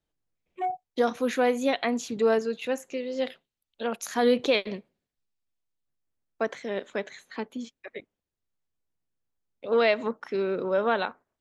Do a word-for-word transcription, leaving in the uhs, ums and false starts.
Genre, faut choisir un type d'oiseau, tu vois ce que je veux dire? Genre, tu seras lequel? Faut être, faut être stratégique avec. Ouais, faut que... Ouais, voilà.